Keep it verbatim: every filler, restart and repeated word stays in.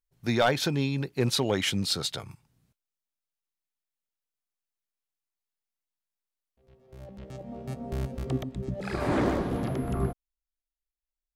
The Icynene Insulation System.